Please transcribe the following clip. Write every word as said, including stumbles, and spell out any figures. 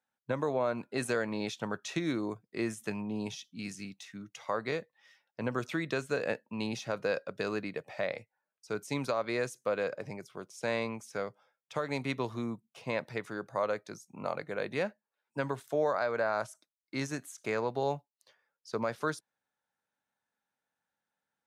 Number one, is there a niche? Number two, is the niche easy to target? And number three, does the niche have the ability to pay? So it seems obvious, but it, I think it's worth saying. So targeting people who can't pay for your product is not a good idea. Number four, I would ask, is it scalable? So my first